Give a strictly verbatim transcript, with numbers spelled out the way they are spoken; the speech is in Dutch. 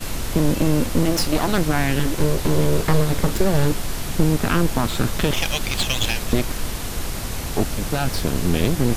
in, in mensen die anders waren, in, in andere culturen, die moeten aanpassen. Kreeg je ook iets van zijn muziek? Op die plaatsen? Nee, want